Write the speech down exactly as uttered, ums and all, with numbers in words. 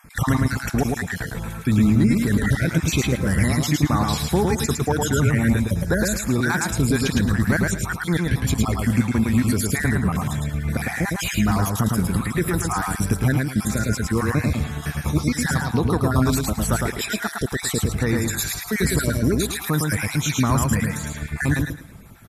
Coming toward the unique and independent shape of the hand shoe mouse fully supports your hand in the best relaxed position and prevents tucking and pinching like you do when you use a standard mouse. The hand shoe mouse comes in three different sizes depending on the size of your hand. Please have a look around this website and check out the picture page for yourself which difference the hand shoe mouse makes. And